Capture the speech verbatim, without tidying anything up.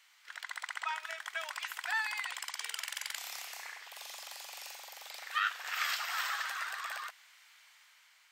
Bang Lepto is back!